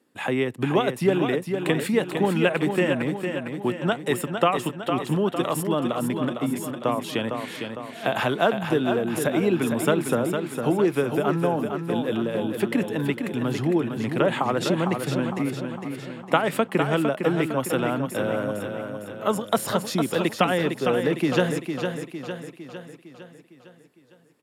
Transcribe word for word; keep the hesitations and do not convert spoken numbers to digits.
الحياة بالوقت يلي كان فيها تكون لعبة تانية وتنقي ستة عشر وتموت أصلا لأنك نقي ستة عشر. يعني هالقد الثقيل بالمسلسل هو ذا unknown، الفكرة إنك المجهول، إنك رايحة على شيء ما إنك فهمتيش. تعي فكر هلا قل لك مثلا أسخف شيء، قل لك تعي ليكي جهزك